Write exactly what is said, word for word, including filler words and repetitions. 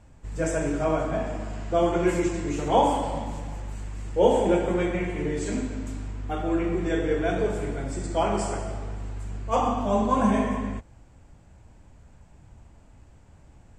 जैसा लिखा हुआ है the orderly distribution of of electromagnetic radiation according to their wavelength और फ्रीक्वेंसी इज कॉल्ड स्पेक्ट्रम। अब कौन कौन है